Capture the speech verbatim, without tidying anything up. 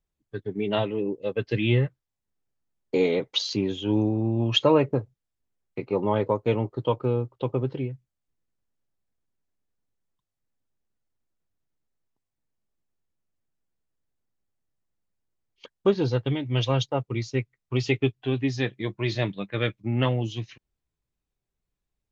Para terminar o- a bateria é preciso estaleca, que aquele não é qualquer um que toca, que toca a bateria. Pois exatamente, mas lá está, por isso é que, por isso é que eu estou a dizer. Eu, por exemplo, acabei por não usufruir